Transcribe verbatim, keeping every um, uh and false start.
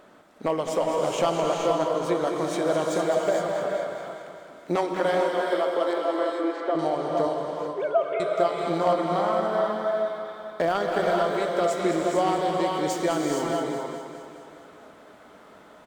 Non lo so, lasciamo la cosa così, la considerazione aperta. Non credo che la Quaresima aiuta molto. Vita normale e anche nella vita spirituale dei cristiani umani.